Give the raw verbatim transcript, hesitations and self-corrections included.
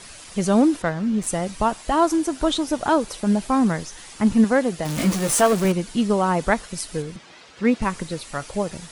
His own firm, he said, bought thousands of bushels of oats from the farmers and converted them into the celebrated Eagle Eye breakfast food, three packages for a quarter.